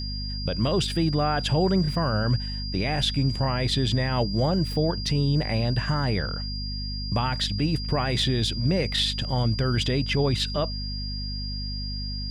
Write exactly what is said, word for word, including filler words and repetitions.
But most feedlots holding firm, the asking price is now one fourteen and higher. Boxed beef prices mixed on Thursday, choice up